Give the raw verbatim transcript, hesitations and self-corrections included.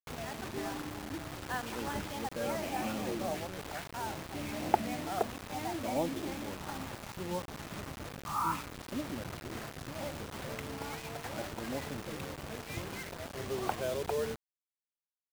Um, you want to stand up there? Paddleboard.